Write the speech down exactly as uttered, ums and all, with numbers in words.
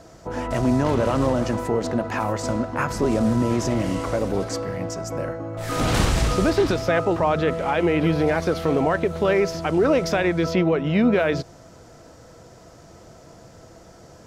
And we know that Unreal Engine four is going to power some absolutely amazing and incredible experiences there. So this is a sample project I made using assets from the marketplace. I'm really excited to see what you guys